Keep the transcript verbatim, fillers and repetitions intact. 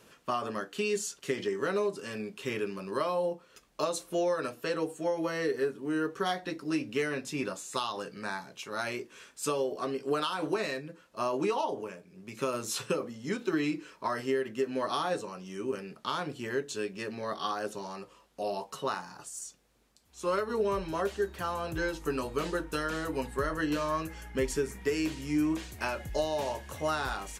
Father Marquise, K J Reynolds, and Caden Monroe. Us four in a fatal four-way, we're practically guaranteed a solid match, right? So, I mean, when I win, uh, we all win, because you three are here to get more eyes on you, and I'm here to get more eyes on all class. So everyone, mark your calendars for November third when Forever Young makes his debut at All Class.